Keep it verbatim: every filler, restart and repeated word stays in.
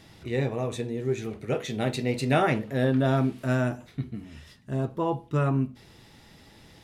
Yeah, well, I was in the original production, nineteen eighty-nine, and um, uh, uh, Bob... Um,